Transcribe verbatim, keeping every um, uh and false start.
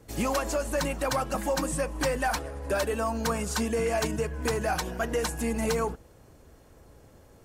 You watch us and it a walk for me say pella. Got a long way she lay in the pillar. My destiny help.